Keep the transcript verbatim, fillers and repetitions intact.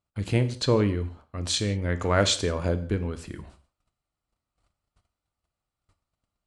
I came to tell you, on seeing that Glassdale had been with you.